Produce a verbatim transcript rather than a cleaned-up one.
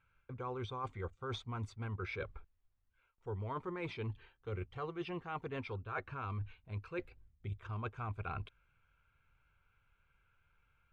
five dollars off your first month's membership. For more information, go to television confidential dot com and click Become a Confidant.